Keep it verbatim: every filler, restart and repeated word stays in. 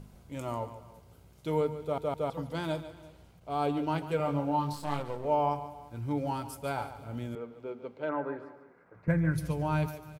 you know, do it, uh, uh, prevent it, uh, you might get on the wrong side of the law, and who wants that? I mean, the, the, the penalties are ten years to life,